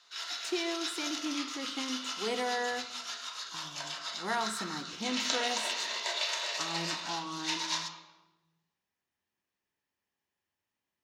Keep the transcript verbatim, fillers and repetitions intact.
Two, Sandy K Nutrition, Twitter. Um, where else am I? Pinterest. I'm on